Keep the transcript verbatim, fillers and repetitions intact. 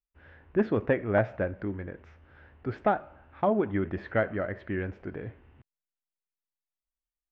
This will take less than two minutes. To start, how would you describe your experience today?